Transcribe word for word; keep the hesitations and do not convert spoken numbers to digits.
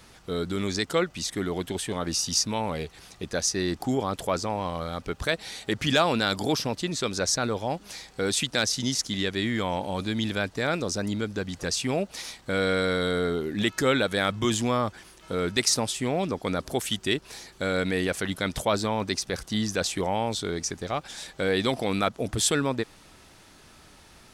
euh, de nos écoles, puisque le retour sur investissement est, est assez court, hein, trois ans euh, à peu près. Et puis là, on a un gros chantier, nous sommes à Saint-Laurent, euh, suite à un sinistre qu'il y avait eu en, en deux mille vingt et un dans un immeuble d'habitation. Euh, l'école avait un besoin d'extension, donc on a profité, euh, mais il a fallu quand même trois ans d'expertise, d'assurance, euh, et cetera. Euh, et donc on, a, on peut seulement... Dé-